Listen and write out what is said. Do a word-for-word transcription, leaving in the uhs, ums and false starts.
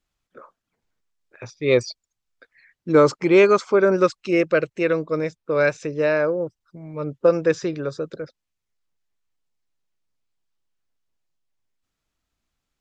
Así es. Los griegos fueron los que partieron con esto hace ya uf, un montón de siglos atrás.